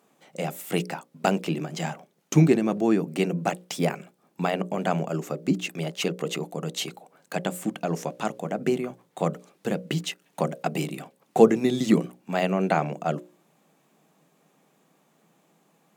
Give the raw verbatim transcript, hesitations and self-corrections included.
E Afrika bang' Kilimanjaro, tungene maboyo gin Batian, ma en ondamo aluf abich mia achiel prochiko kod ochiko, kata fut aluf apar kod abiriyo kod prabich kod abiriyo, kod Nelion, ma en ondamo aluf